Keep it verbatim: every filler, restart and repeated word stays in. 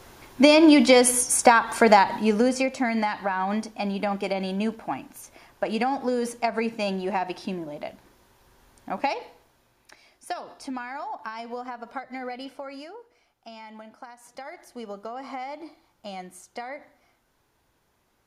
Then you just stop for that. You lose your turn that round and you don't get any new points. But you don't lose everything you have accumulated. Okay? So tomorrow I will have a partner ready for you, and when class starts we will go ahead and start